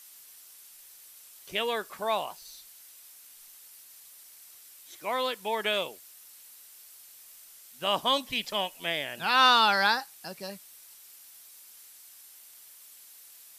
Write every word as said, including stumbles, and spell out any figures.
Killer Cross, Scarlet Bordeaux, the Honky Tonk Man. All right, okay.